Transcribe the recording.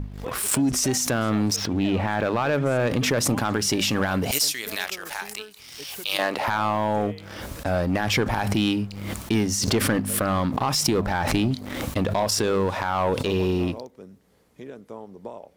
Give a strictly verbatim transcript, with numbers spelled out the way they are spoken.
food systems. We had a lot of uh, interesting conversation around the history of naturopathy and how uh, naturopathy is different from osteopathy, and also how a he doesn't throw him the ball.